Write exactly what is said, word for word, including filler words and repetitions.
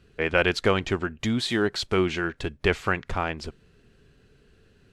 that it's going to reduce your exposure to different kinds of